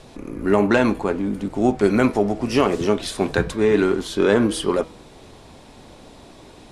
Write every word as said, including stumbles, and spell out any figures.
l'emblème quoi du, du groupe, et même pour beaucoup de gens, il y a des gens qui se font tatouer le, ce M sur la